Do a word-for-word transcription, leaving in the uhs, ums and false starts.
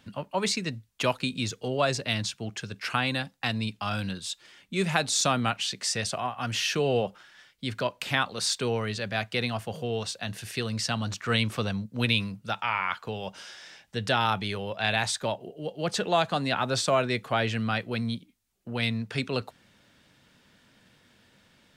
Obviously, the jockey is always answerable to the trainer and the owners. You've had so much success. I'm sure you've got countless stories about getting off a horse and fulfilling someone's dream for them, winning the Arc or the Derby or at Ascot. What's it like on the other side of the equation, mate, when you, when people are